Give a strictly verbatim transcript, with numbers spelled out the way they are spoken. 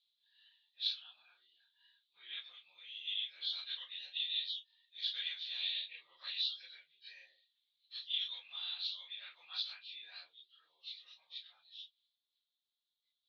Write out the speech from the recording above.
Es una maravilla. Muy bien, pues muy interesante porque ya tienes experiencia en Europa y eso te permite ir con más o mirar con más tranquilidad los, los nuevos planes.